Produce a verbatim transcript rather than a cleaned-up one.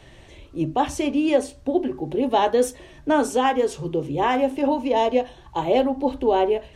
e parcerias público-privadas nas áreas rodoviária, ferroviária, aeroportuária